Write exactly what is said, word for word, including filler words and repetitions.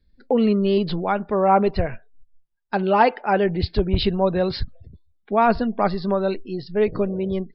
only needs one parameter. Unlike other distribution models, Poisson process model is very convenient